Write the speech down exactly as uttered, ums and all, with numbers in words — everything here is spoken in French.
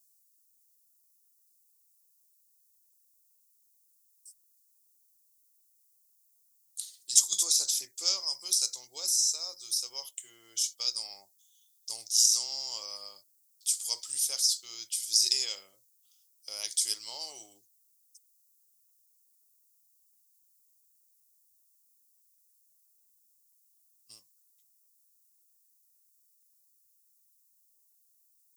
Et du coup, toi, ça te fait peur un peu, ça t'angoisse, ça, de savoir que, je sais pas, dans, dans dix ans, euh, tu pourras plus faire ce que tu faisais euh, euh, actuellement ou... Hmm.